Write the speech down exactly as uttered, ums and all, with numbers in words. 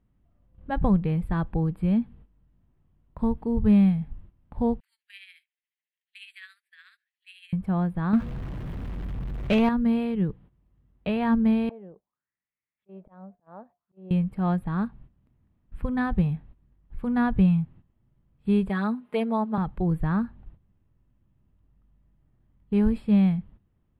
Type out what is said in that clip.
မှတ်ပုံတင်စာပို့ခြင်းခိုးကူးပင်ခိုးကူးပင်လေချောင်းစာလေရင်ချောစာအဲရမဲတို့အဲရမဲတို့လေချောင်းစာလေရင်ချောစာဖူနာပင်ဖူနာပင်ရေချောင်းသင်းမောမှပို့စာလျှိုးရှင်